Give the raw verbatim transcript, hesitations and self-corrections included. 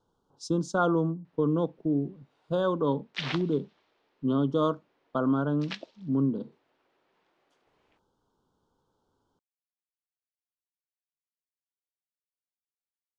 Sine Saloum ko nokku heewɗo juuɗe Niodior Palmarin munde.